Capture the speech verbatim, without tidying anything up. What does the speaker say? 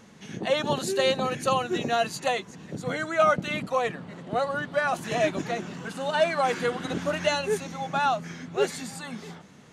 able to stand on its own in the United States. So here we are at the equator. We're going to rebounce the egg, okay? There's a little A right there. We're going to put it down and see if it will bounce. Let's just see.